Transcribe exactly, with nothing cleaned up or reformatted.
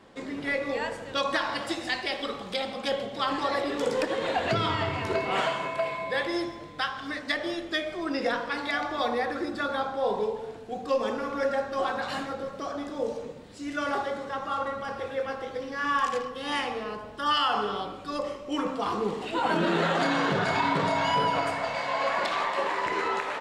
Pinggir tu. Tokak kecil satu aku dah pegang-pegang pupu amor lagi tu. Jadi tak jadi teku ni gak panggil amor ni ada hijau gapo tu. Hukum mana belum jatuh anak mana tutuk ni tu. Silalah teku kapal boleh patik dia patik dengar dengar nyata aku ulpah lu.